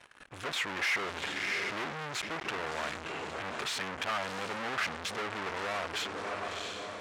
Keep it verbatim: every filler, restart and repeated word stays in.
This reassured Leighton spoke to Orion, and at the same time made a motion as though he would arise.